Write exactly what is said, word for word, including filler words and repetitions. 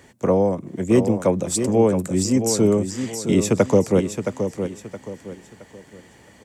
про ведьм, колдовство, инквизицию и все такое прочее.